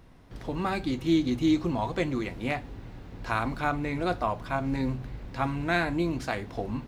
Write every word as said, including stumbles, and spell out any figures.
ผมมากี่ทีกี่ทีคุณหมอก็เป็นอยู่อย่างเนี้ยถามคำนึงแล้วก็ตอบคำนึงทำหน้านิ่งใส่ผม